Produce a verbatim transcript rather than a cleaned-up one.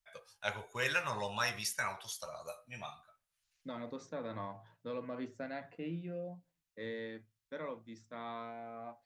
Ecco, quella non l'ho mai vista in autostrada, mi manca. No, in autostrada no, non l'ho mai vista neanche io, eh, però l'ho vista